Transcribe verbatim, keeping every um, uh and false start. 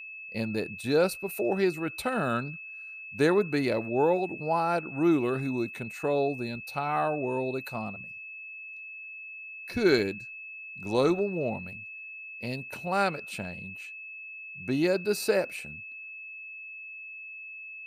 and that just before his return, there would be a worldwide ruler who would control the entire world economy. Could global warming and climate change be a deception